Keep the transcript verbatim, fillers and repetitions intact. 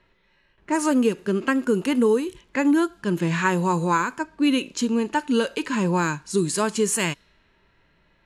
Các doanh nghiệp cần tăng cường kết nối, các nước cần phải hài hòa hóa các quy định trên nguyên tắc lợi ích hài hòa, rủi ro chia sẻ.